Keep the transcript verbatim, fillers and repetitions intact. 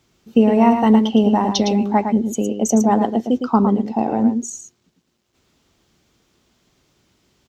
Diphtheria vena cava during pregnancy is a relatively common occurrence.